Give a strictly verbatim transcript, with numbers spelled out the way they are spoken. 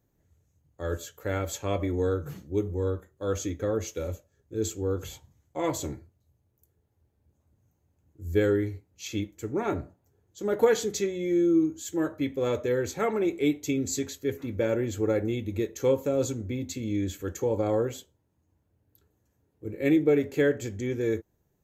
arts, crafts, hobby work, woodwork, R C car stuff. This works awesome. Very cheap to run. So my question to you smart people out there is, how many eighteen six fifty batteries would I need to get twelve thousand B T Us for twelve hours? Would anybody care to do the